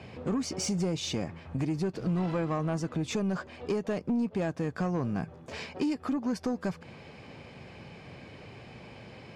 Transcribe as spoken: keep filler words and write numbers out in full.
Русь сидящая, грядет новая волна заключенных, и это не пятая колонна. И круглый стол Кавказа.